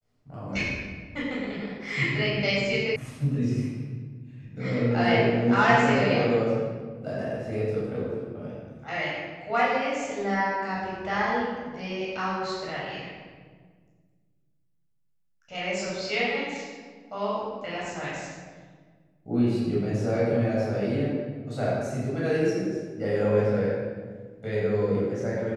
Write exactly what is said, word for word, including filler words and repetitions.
Más o menos. treinta y siete. No, no A sé, ver, no, no sé ahora sigo cuánto, yo. cuánto va a ser. Dale, dale, sigue tu pregunta. A ver. A ver, ¿cuál es la capital de Australia? ¿Querés opciones o te las sabes? Uy, yo pensaba que me la sabía. O sea, si tú me la dices, ya yo la voy a saber. Pero yo pensaba que me